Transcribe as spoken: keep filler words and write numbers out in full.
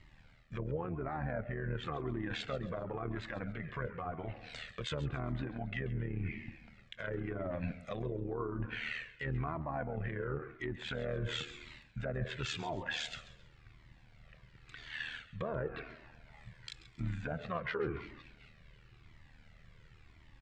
The one that I have here, and it's not really a study Bible, I've just got a big print Bible, but sometimes it will give me a, um, a little word. In my Bible here, it says that it's the smallest. But that's not true.